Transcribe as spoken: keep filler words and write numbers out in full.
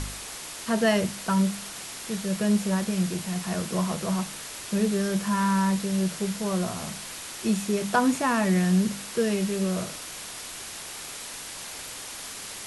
他在当就是跟其他电影比起来，他有多好多好，我就觉得他就是突破了一些当下人对这个